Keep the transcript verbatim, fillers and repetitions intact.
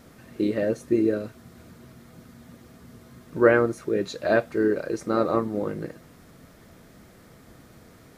he has the uh, round switch after it's not on one.